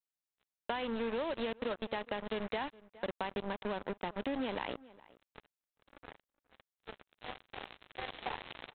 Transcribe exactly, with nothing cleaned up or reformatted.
Selain euro, ia turut didagang rendah berbanding mata wang utama dunia lain.